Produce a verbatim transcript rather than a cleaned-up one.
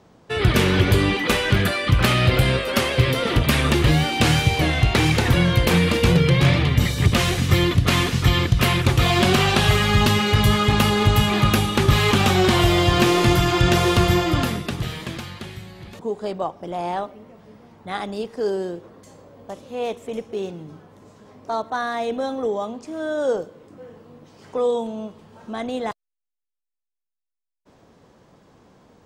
ครูเคยบอกไปแล้วนะอันนี้คือประเทศฟิลิปปินส์ต่อไปเมืองหลวงชื่อกรุงมะนิลา